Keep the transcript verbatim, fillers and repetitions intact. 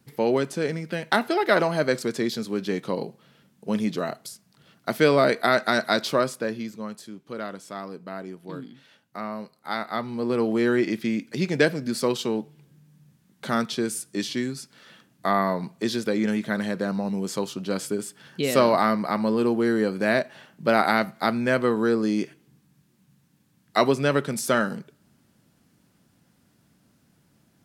forward to anything. I feel like I don't have expectations with J. Cole when he drops. I feel like I, I, I trust that he's going to put out a solid body of work. Mm-hmm. Um, I, I'm a little weary if he he can definitely do social conscious issues. Um, it's just that, you know, he kind of had that moment with social justice. Yeah. So I'm I'm a little weary of that. But I, I've I've never really, I was never concerned